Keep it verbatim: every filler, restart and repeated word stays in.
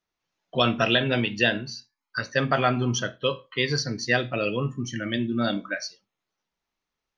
Quan parlem de mitjans, estem parlant d'un sector que és essencial per al bon funcionament d'una democràcia.